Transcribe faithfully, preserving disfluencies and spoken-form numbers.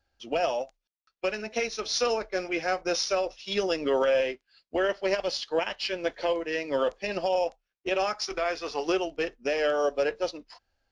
as well. But in the case of silicon, we have this self-healing array where if we have a scratch in the coating or a pinhole, it oxidizes a little bit there, but it doesn't